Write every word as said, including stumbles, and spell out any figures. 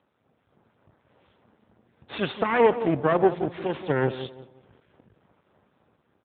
Society, brothers and sisters,